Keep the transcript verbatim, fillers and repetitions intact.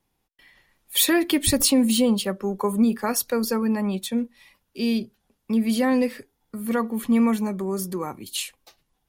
"Wszelkie przedsięwzięcia pułkownika spełzały na niczym i niewidzialnych wrogów nie można było zdławić."